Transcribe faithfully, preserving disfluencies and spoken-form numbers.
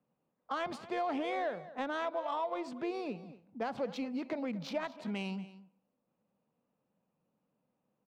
I'm still here, and I will always be. That's what Jesus, you can reject me,